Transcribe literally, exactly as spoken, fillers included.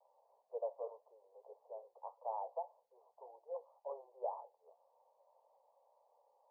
della sua routine, che sia a casa, in studio o in viaggio.